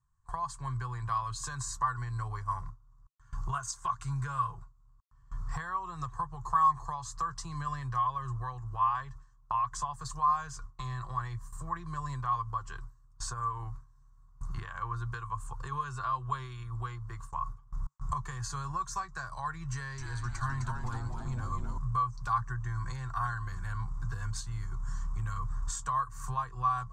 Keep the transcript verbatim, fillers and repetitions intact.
crossed one billion dollars since Spider-Man No Way Home. Let's fucking go. Harold and the Purple Crown crossed thirteen million dollars worldwide, box office-wise, and on a forty million dollars budget. So, yeah, it was a bit of a, it was a way, way big flop. Okay, so it looks like that R D J is returning to play, you know, both Doctor Doom and Iron Man in the M C U. You know, Stark Flight Lab